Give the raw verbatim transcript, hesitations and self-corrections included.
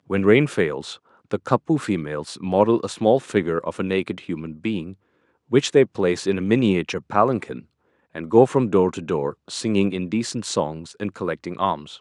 When rain fails, the Kapu females model a small figure of a naked human being, which they place in a miniature palanquin and go from door to door singing indecent songs and collecting alms.